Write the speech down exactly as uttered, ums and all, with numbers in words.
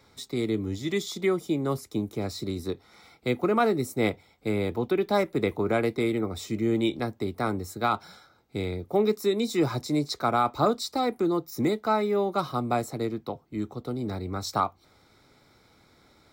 している無印良品のスキンケアシリーズ。えー、これまでですね、えー、ボトルタイプでこう売られているのが主流になっていたんですが、えー、今月にじゅうはちにちからパウチタイプの詰め替え用が販売されるということになりました。